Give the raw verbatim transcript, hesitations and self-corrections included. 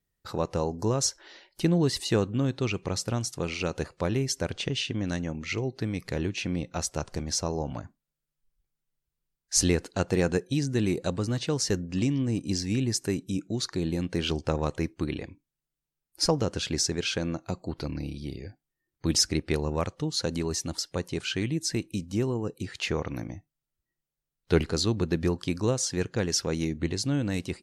Хватал глаз, тянулось все одно и то же пространство сжатых полей с торчащими на нем желтыми колючими остатками соломы. След отряда издали обозначался длинной, извилистой и узкой лентой желтоватой пыли. Солдаты шли совершенно окутанные ею. Пыль скрипела во рту, садилась на вспотевшие лица и делала их черными. Только зубы да белки глаз сверкали своей белизною на этих